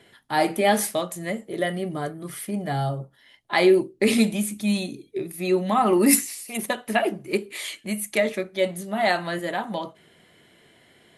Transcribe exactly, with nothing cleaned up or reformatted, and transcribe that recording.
Aí tem as fotos, né? Ele animado no final. Aí eu- ele disse que viu uma luz vindo atrás dele. Disse que achou que ia desmaiar, mas era a moto.